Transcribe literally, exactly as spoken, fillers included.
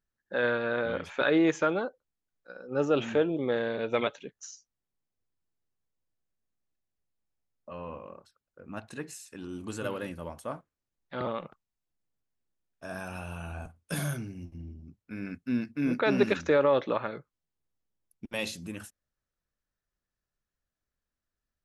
آه، ماشي. في اي سنة آه، نزل مم. فيلم ذا ماتريكس؟ اه، ماتريكس الجزء الاولاني طبعا، صح؟ اه، آه... أم- أم- أم- أم- ممكن اديك أم. اختيارات لو حابب. ماشي، اديني اختيار.